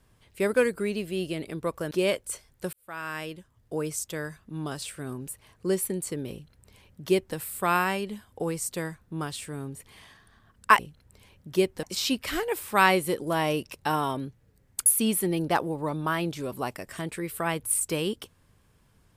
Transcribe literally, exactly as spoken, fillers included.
If you ever go to Greedy Vegan in Brooklyn, get the fried oyster mushrooms. Listen to me. Get the fried oyster mushrooms. I get the, she kind of fries it like um, seasoning that will remind you of like a country fried steak.